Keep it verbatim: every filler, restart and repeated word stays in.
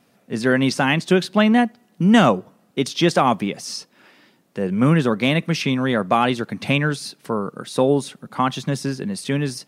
Is there any science to explain that? No. It's just obvious. The moon is organic machinery. Our bodies are containers for our souls or consciousnesses, and as soon as